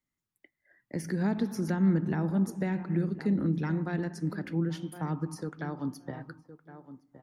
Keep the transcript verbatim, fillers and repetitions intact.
Es gehörte zusammen mit Laurenzberg, Lürken und Langweiler zum katholischen Pfarrbezirk Laurenzberg.